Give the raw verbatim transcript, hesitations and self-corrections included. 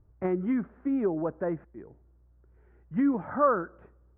and you feel what they feel. You hurt